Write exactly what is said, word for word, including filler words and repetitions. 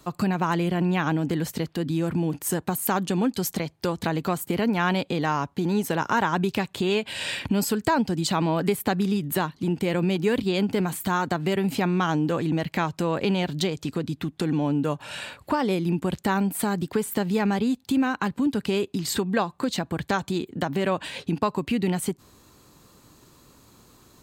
blocco navale iraniano dello stretto di Hormuz, passaggio molto stretto tra le coste iraniane e la penisola arabica che non soltanto diciamo destabilizza l'intero Medio Oriente, ma sta davvero infiammando il mercato energetico di tutto il mondo. Qual è l'importanza di questa via marittima, al punto che il suo blocco ci ha portati davvero in poco più di una settimana